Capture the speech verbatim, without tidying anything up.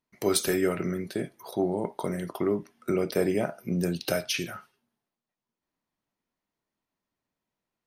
Posteriormente jugó con el Club Lotería del Táchira.